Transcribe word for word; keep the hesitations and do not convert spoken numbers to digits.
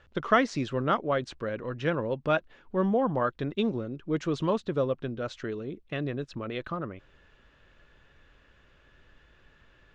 The crises were not widespread or general, but were more marked in England, which was most developed industrially and in its money economy.